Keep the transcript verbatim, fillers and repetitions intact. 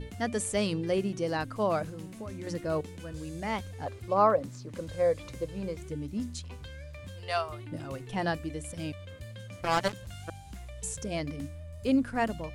Not the same Lady Delacour whom four years ago, when we met at Florence, you compared to the Venus de Medici. No, no, it cannot be the same. Standing. Incredible.